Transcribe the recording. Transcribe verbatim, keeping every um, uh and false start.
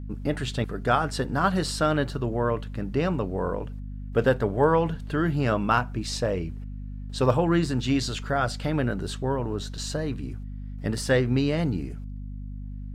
Interesting, for God sent not his Son into the world to condemn the world, but that the world through him might be saved. So the whole reason Jesus Christ came into this world was to save you, and to save me and you.